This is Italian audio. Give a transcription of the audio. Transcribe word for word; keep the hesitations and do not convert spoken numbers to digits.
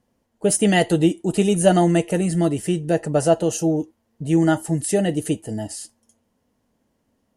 Questi metodi utilizzano un meccanismo di feedback basato su di una funzione di fitness.